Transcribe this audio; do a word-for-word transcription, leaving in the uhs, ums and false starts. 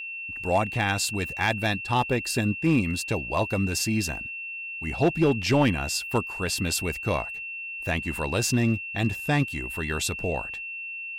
broadcasts with Advent topics and themes to welcome the season. We hope you'll join us for Christmas with Cook. Thank you for listening, and thank you for your support.